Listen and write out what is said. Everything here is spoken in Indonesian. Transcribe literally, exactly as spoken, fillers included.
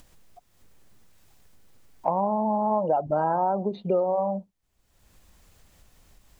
Oh, nggak bagus dong.